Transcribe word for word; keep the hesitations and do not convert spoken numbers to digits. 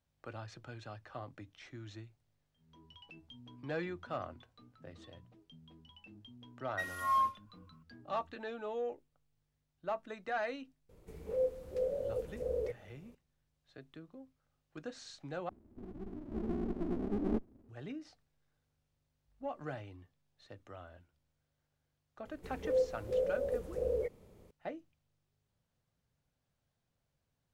But I suppose I can't be choosy. No, you can't, they said. Brian arrived. Afternoon, all. Lovely day. Lovely day, said Dougal, with the snow up. Wellies? What rain, said Brian. Got a touch of sunstroke, have we? Hey?